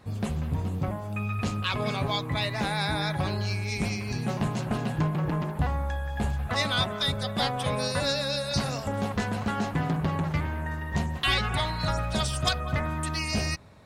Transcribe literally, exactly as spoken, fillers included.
I wanna walk right out on you. Then I think about your love. I don't know just what to do.